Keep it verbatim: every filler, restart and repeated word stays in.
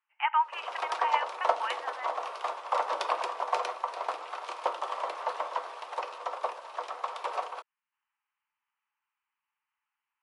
É bom que a gente também não carrega muita coisa, né?